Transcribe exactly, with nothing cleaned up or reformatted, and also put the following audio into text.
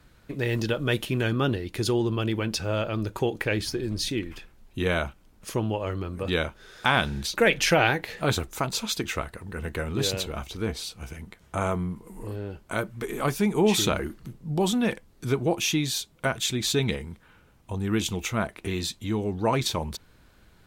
They ended up making no money because all the money went to her and the court case that ensued. Yeah. From what I remember. Yeah. And... Great track. Oh, it's a fantastic track. I'm going to go and listen yeah. to it after this, I think. Um, yeah. uh, but I think also, Tune. wasn't it that what she's actually singing on the original track is "You're right on"?